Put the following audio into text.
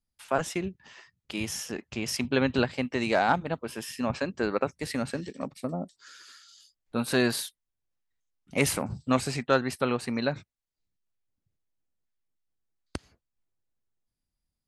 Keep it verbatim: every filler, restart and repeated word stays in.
fácil que es que simplemente la gente diga, ah, mira, pues es inocente, es verdad que es inocente, que no pasó nada. Entonces, eso, no sé si tú has visto algo similar.